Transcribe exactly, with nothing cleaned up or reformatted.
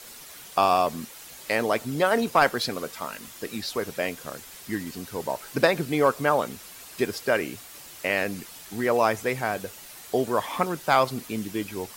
Um, and like ninety-five percent of the time that you swipe a bank card, you're using COBOL. The Bank of New York Mellon did a study and realized they had over one hundred thousand individual